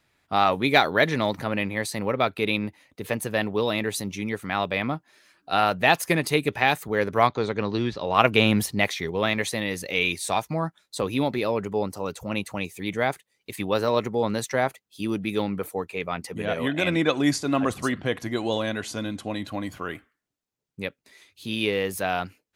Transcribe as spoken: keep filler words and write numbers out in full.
Uh, we got Reginald coming in here saying, what about getting defensive end Will Anderson Junior from Alabama? Uh, that's going to take a path where the Broncos are going to lose a lot of games next year. Will Anderson is a sophomore, so he won't be eligible until the twenty twenty-three draft. If he was eligible in this draft, he would be going before Kayvon Thibodeau. Yeah, you're going to need at least a number three pick to get Will Anderson in twenty twenty-three. Yep. He is uh,